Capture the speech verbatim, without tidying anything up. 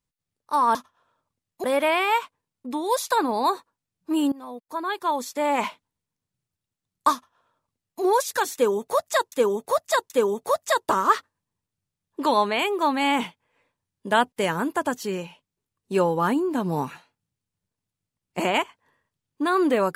あ、レレ、どうしたの？みんなおっかない顔して。あ、もしかして怒っちゃって怒っちゃって怒っちゃった？ごめんごめん。だってあんたたち弱いんだもん。え？なんでわか